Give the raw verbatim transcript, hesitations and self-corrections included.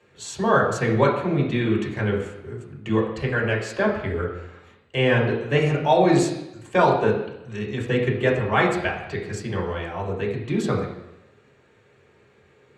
smart and say, what can we do to kind of do take our next step here? And they had always felt that if they could get the rights back to Casino Royale, that they could do something.